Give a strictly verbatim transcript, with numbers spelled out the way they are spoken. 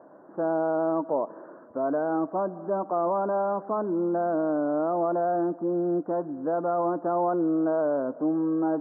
ساق فلا صدق ولا صلى ولكن كذب وتولى ثم